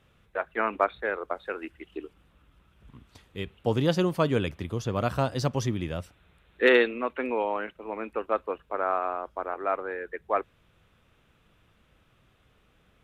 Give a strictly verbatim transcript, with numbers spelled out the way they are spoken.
va a ser va a ser difícil. Eh, ¿Podría ser un fallo eléctrico? ¿Se baraja esa posibilidad? Eh, no tengo en estos momentos datos para, para hablar de, de cuál